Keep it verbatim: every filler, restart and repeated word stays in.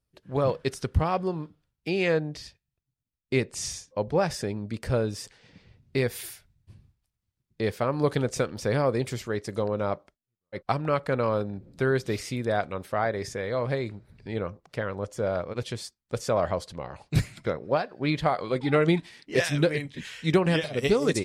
Well, it's the problem and it's a blessing, because if if I'm looking at something and say, oh, the interest rates are going up, like, I'm not going to on Thursday see that and on Friday say, oh, hey, you know, Karen, let's uh, let's just let's sell our house tomorrow. Like, what? What are you talking? Like, you know what I mean? Yeah, it's no, I mean, you don't have yeah, that ability.